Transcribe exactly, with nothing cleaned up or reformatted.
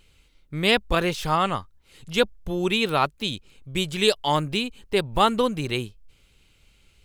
में परेशान आं जे पूरी राती बिजली औंदी ते बंद होंदी रेही।